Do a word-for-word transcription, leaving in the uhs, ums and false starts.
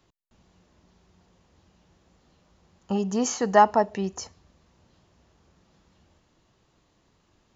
иди сюда попить